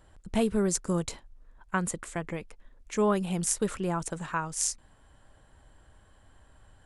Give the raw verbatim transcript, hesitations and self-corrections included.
"The paper is good," answered Frederick, drawing him swiftly out of the house.